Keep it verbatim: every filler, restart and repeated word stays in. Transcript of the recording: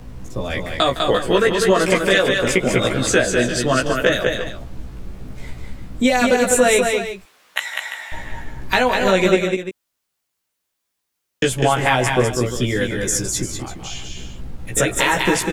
So like, oh, of course. Well, they just wanted to fail at this point, like you said. They just wanted to fail. Yeah, but it's like, I don't like. I think just want Hasbro to hear that this is too much. It's like at this